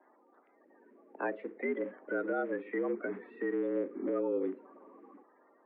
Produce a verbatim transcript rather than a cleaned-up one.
а четыре продажа, съемка сиреноголовый.